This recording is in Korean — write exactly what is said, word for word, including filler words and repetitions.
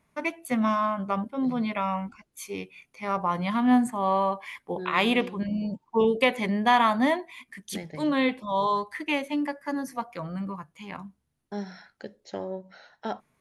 하겠지만 네. 남편분이랑 같이 대화 많이 하면서 뭐 '아이를 본 음. 보게 된다.'라는 그 네네. 기쁨을 더 크게 생각하는 수밖에 없는 것 같아요. 아 그쵸. 아